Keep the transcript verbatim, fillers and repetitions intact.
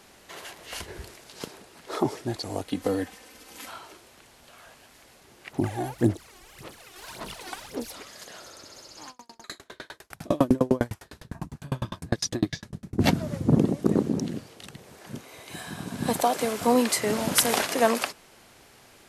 Oh, that's a lucky bird. What happened? It was hard. Oh, no way. Oh, that stinks. I thought they were going to. I was like, they're gonna...